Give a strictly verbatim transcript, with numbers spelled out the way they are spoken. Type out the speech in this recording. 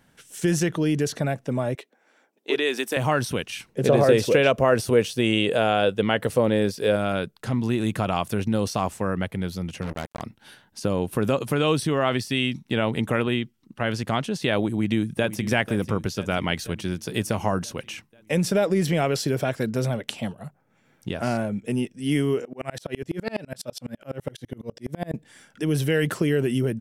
physically disconnect the mic. It is. It's a hard switch. It's it a is hard a switch. Straight up hard switch. The uh, the microphone is uh, completely cut off. There's no software mechanism to turn it back on. So for th- for those who are obviously, you know, incredibly privacy conscious, yeah, we, we do. That's we do, exactly that's the purpose of that mic switch. Is it's it's a hard switch. And so that leads me obviously to the fact that it doesn't have a camera. Yes. Um, and you, you, when I saw you at the event, and I saw some of the other folks at Google at the event, it was very clear that you had